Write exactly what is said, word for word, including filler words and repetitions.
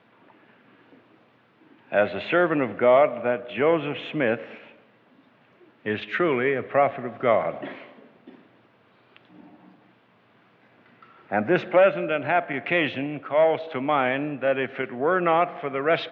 as a servant of God that Joseph Smith is truly a prophet of God. And this pleasant and happy occasion calls to mind that if it were not for the rescue